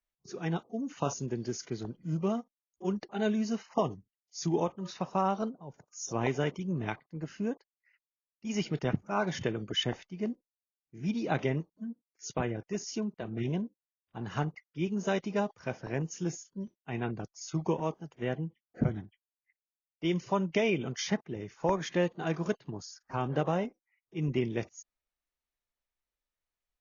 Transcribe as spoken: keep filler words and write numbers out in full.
zu einer umfassenden Diskussion über und Analyse von Zuordnungsverfahren auf zweiseitigen Märkten geführt, die sich mit der Fragestellung beschäftigen, wie die Agenten zweier disjunkter Mengen anhand gegenseitiger Präferenzlisten einander zugeordnet werden können. Dem von Gale und Shapley vorgestellten Algorithmus kam dabei in den letzten